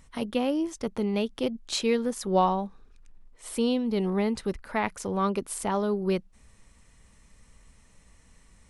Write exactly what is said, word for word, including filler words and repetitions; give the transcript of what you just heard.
I gazed at the naked, cheerless wall, seamed and rent with cracks along its sallow width.